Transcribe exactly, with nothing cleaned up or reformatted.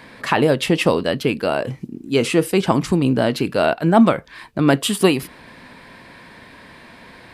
卡列尔切丘的这个也是非常出名的这个 A Number。那么之所以